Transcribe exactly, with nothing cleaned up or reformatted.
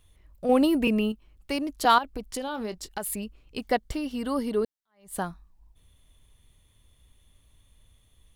ਉਹਨੀਂ ਦਿਨੀਂ ਤਿੰਨ-ਚਾਰ ਪਿਕਚਰਾਂ ਵਿਚ ਅਸੀਂ ਇਕੱਠੇ ਹੀਰੋ-ਹੀਰੋਇਨ ਆਏ ਸਾਂ.